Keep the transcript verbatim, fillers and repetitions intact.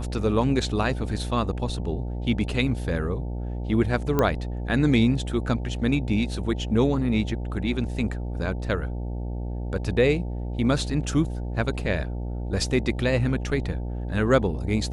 After the longest life of his father possible, he became pharaoh. He would have the right and the means to accomplish many deeds of which no one in Egypt could even think without terror. But today he must in truth have a care, lest they declare him a traitor and a rebel against